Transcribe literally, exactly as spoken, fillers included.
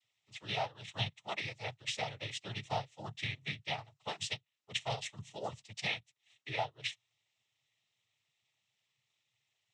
The three outer is ranked twentieth after Saturday's thirty-five fourteen beatdown of Clemson, which falls from fourth to tenth. The Irish